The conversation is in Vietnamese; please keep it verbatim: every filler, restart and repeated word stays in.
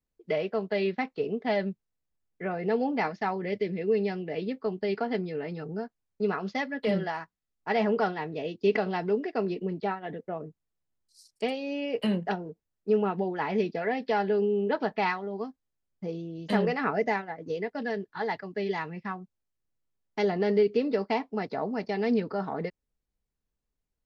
để công ty phát triển thêm, rồi nó muốn đào sâu để tìm hiểu nguyên nhân để giúp công ty có thêm nhiều lợi nhuận á. Nhưng mà ông sếp nó kêu ừ. là ở đây không cần làm vậy, chỉ cần làm đúng cái công việc mình cho là được rồi. Cái ừ. ừ nhưng mà bù lại thì chỗ đó cho lương rất là cao luôn á. Thì xong ừ. cái nó hỏi tao là vậy nó có nên ở lại công ty làm hay không, hay là nên đi kiếm chỗ khác mà chỗ mà cho nó nhiều cơ hội để